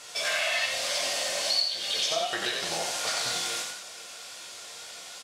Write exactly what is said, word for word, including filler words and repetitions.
It's not predictable.